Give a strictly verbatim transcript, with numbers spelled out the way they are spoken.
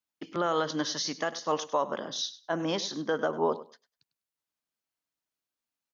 sensible a les necessitats dels pobres, a més de devot.